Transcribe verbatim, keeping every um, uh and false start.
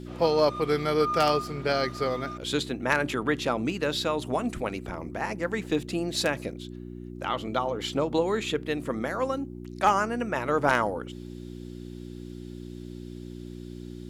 pull up with another thousand bags on it. Assistant manager Rich Almeida sells one twenty-pound bag every fifteen seconds. one thousand dollar snowblowers shipped in from Maryland, gone in a matter of hours.